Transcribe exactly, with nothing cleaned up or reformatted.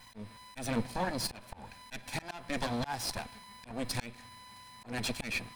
is an important step forward. It cannot be the last step that we take on education.